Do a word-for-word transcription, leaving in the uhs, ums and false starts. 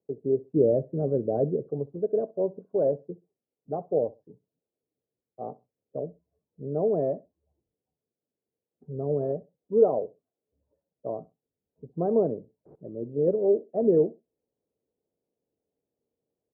porque esse S, na verdade, é como se fosse aquele apóstrofo S da posse. Tá? Então, não é, não é plural. Tá? It's my money. É meu dinheiro ou é meu.